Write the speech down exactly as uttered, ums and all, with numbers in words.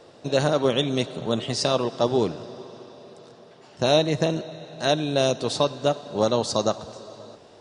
ذهاب علمك وانحسار القبول. ثالثا ألا تصدق ولو صدقت.